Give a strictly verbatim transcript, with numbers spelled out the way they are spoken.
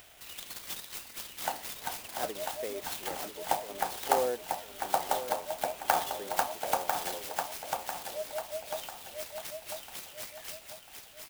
having a space where people can come and record, and also bring them together on the local.